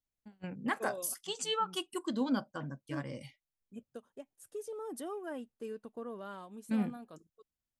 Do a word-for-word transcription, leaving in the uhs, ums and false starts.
うん、なんか、そう。築地は結局どうなったんだっけ、あれ。えっと、いや、築島場外っていうところは、お店うん。はなんか残っ